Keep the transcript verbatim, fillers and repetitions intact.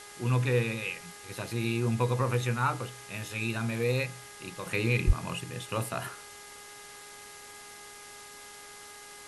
Uno que es así un poco profesional, pues enseguida me ve y coge y vamos y me destroza.